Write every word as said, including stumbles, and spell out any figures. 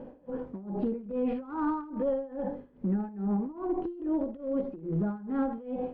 Ont-ils des jambes? Non, non, mon petit lourdeau, s'ils en avaient,